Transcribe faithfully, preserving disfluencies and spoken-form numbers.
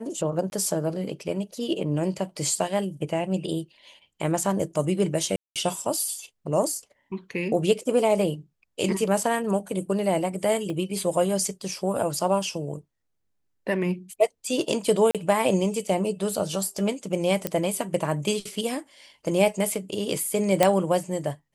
شغلانة الصيدلي الإكلينيكي إنه أنت بتشتغل بتعمل إيه؟ يعني مثلا الطبيب البشري بيشخص خلاص اوكي. وبيكتب العلاج. أنت مم. مثلا ممكن يكون العلاج ده لبيبي صغير ست شهور أو سبع شهور. تمام. فأنت أنت دورك بقى إن أنت تعملي دوز أدجستمنت بإن هي تتناسب، بتعدلي فيها بإن هي تناسب إيه السن ده والوزن ده.